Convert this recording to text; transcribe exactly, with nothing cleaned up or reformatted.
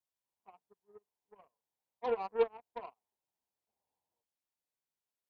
possibly explode. However, I thought.